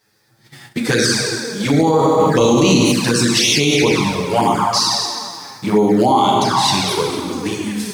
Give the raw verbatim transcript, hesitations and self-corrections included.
Because your belief doesn't shape what you want. Your want shapes what you believe.